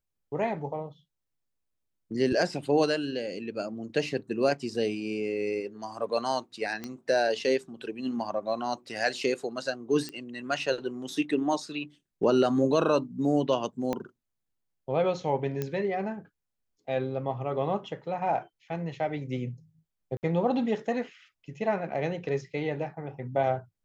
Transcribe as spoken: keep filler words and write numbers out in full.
وراب وخلاص. للأسف هو ده اللي اللي بقى منتشر دلوقتي زي المهرجانات. يعني انت شايف مطربين المهرجانات، هل شايفه مثلا جزء من المشهد الموسيقي المصري ولا مجرد موضة هتمر؟ والله بس هو بالنسبة لي أنا المهرجانات شكلها فن شعبي جديد، لكنه برضه بيختلف كتير عن الأغاني الكلاسيكية اللي احنا بنحبها.